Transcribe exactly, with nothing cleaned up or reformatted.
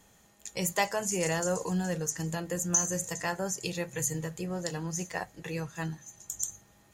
Está considerado uno de los cantantes más destacados y representativos de la música riojana.